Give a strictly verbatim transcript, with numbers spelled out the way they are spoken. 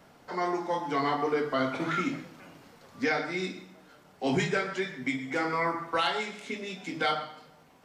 আপোনালোকক জনাবলৈ পাই খুশি যে আজি অভিযান্ত্ৰিক বিজ্ঞানৰ প্ৰায়খিনি কিতাপ